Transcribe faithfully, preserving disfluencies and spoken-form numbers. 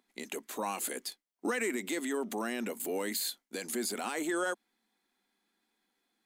into profit. Ready to give your brand a voice? Then visit I Hear Everything.